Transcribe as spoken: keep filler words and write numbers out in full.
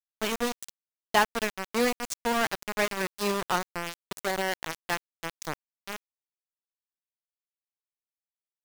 But you really, that's what I'm reviewing this for. I'm going to write a review on the newsletter and